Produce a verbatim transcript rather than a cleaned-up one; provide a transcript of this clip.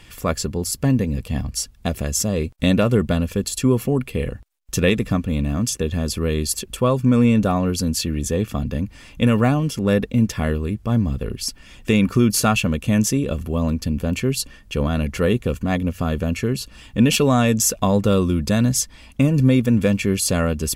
flexible spending accounts, F S A, and other benefits to afford care. Today, the company announced it has raised twelve million dollars in Series A funding in a round led entirely by mothers. They include Sasha McKenzie of Wellington Ventures, Joanna Drake of Magnify Ventures, Initialide's Alda Lou Dennis, and Maven Ventures' Sarah Des